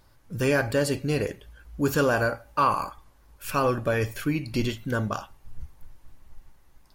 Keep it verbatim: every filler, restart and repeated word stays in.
They are designated with the letter R followed by a three-digit number.